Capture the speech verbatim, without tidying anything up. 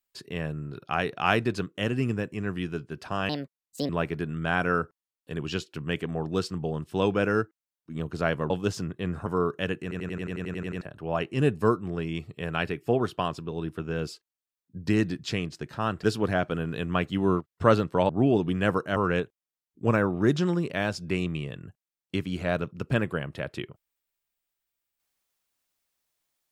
And I, I did some editing in that interview that at the time seemed like it didn't matter. And it was just to make it more listenable and flow better, you know, because I have all this in, in her edit in, in, in, in, in, in intent. Well, I inadvertently, and I take full responsibility for this, did change the content. This is what happened. And, and Mike, you were present for all the rule that we never ever it. When I originally asked Damien if he had a, the pentagram tattoo,